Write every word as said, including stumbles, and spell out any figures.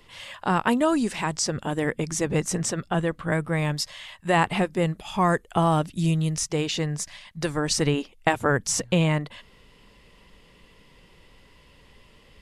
Uh, I know you've had some other exhibits and some other programs that have been part of Union Station's diversity efforts, and